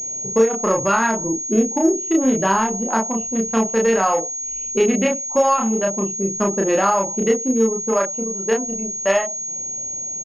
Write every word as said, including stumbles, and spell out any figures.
foi aprovado em continuidade à Constituição Federal. Ele decorre da Constituição Federal, que definiu no seu artigo duzentos e vinte e sete